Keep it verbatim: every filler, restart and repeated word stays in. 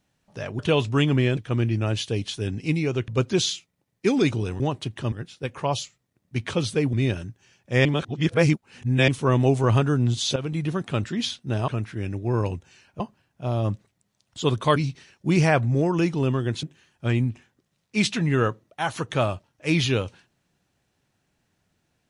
That hotels bring them in, come into the United States than any other. But this illegal immigrant want to come that cross because they win. And they name from over one hundred seventy different countries now, country in the world. Um, so the card, we have more legal immigrants. I mean, Eastern Europe, Africa, Asia.